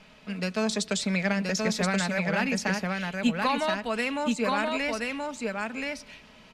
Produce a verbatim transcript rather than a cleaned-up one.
de todos estos inmigrantes, todos que, se estos van a inmigrantes que se van a regularizar y cómo podemos, y llevarles, cómo podemos llevarles